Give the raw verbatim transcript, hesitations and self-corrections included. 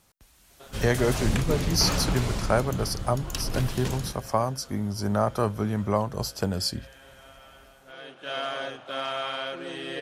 Er gehörte überdies zu den Betreibern des Amtsenthebungsverfahrens gegen Senator William Blount aus Tennessee.